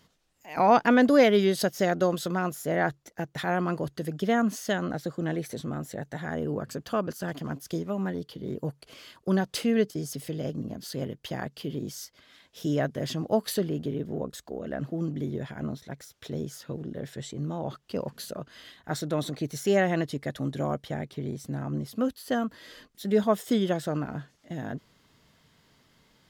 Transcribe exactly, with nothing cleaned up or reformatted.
Ja, men då är det ju så att säga de som anser att, att här har man gått över gränsen. Alltså journalister som anser att det här är oacceptabelt. Så här kan man inte skriva om Marie Curie. Och, och naturligtvis i förlängningen så är det Pierre Curies heder som också ligger i vågskålen. Hon blir ju här någon slags placeholder för sin make också. Alltså de som kritiserar henne tycker att hon drar Pierre Curies namn i smutsen. Så du har fyra sådana... Eh,